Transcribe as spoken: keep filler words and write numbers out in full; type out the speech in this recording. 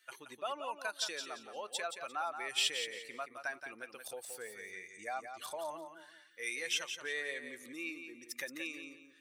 אנחנו דיברנו על כך שלמרות שעל פניו יש כמעט מאתיים קילומטר חוף ים תיכון, יש הרבה מבנים ומתקנים